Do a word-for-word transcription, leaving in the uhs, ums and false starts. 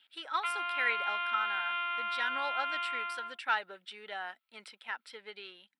He also carried Elkanah, the general of the troops of the tribe of Judah, into captivity.